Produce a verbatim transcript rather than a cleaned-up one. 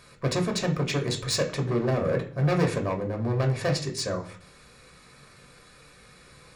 But if a temperature is perceptibly lowered, another phenomenon will manifest itself.